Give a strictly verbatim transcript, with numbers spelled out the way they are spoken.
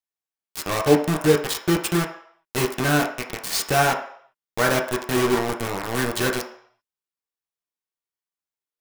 So I hope you read the scripture. If not, you can stop right after the video. We're going to rim judges.